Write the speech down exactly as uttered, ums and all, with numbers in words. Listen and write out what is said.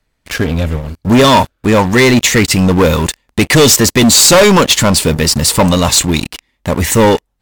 treating everyone. We are. We are really treating the world, because there's been so much transfer business from the last week that we thought,